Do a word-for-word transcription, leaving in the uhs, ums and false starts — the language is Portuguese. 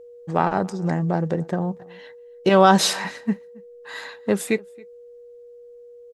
vados, né, Bárbara? Então, eu acho, eu fico.